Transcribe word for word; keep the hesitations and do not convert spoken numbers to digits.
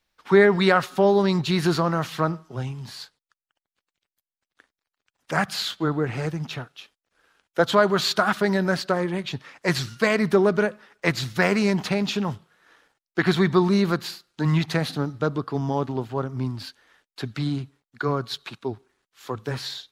where we are following Jesus on our front lines. That's where we're heading, church. That's why we're staffing in this direction. It's very deliberate. It's very intentional because we believe it's the New Testament biblical model of what it means to be God's people for this